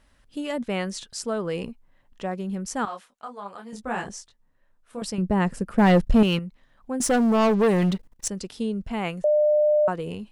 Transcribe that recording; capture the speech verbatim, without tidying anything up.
He advanced slowly, dragging himself along on his breast, forcing back the cry of pain when some raw wound sent a keen pang through his body.